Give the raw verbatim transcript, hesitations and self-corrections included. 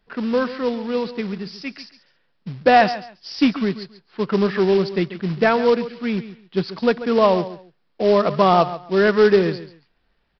commercial real estate with the six best secrets for commercial real estate. You can download it free. Just click below or above, wherever it is.